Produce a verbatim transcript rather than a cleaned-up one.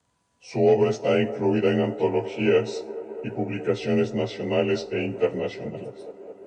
Su obra está incluida en antologías y publicaciones nacionales e internacionales.